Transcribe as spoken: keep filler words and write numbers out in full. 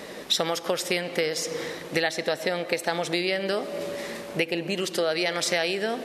Somos conscientes de la situación que estamos viviendo, de que el virus todavía no se ha ido